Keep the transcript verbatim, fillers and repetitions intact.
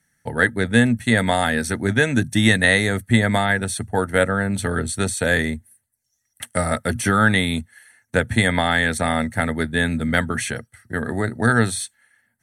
Well, right within P M I, is it within the D N A of P M I to support veterans, or is this a uh, a journey that P M I is on kind of within the membership? Where, where is